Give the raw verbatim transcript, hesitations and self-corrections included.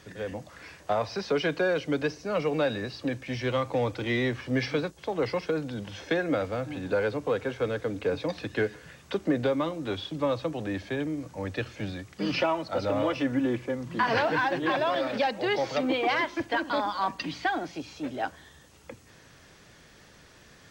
C'est très bon. Alors, c'est ça, j'étais, je me destinais en journalisme, et puis j'ai rencontré... Mais je faisais toutes sortes de choses, je faisais du, du film avant, puis la raison pour laquelle je faisais la communication, c'est que toutes mes demandes de subvention pour des films ont été refusées. Une chance, parce alors... que moi, j'ai vu les films. Puis... Alors, alors, il y a deux cinéastes en, en puissance ici, là.